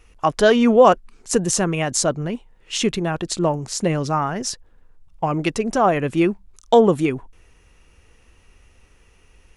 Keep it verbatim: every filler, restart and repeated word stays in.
"I'll tell you what," said the Samiad suddenly, shooting out its long snail's eyes. "I'm getting tired of you. All of you."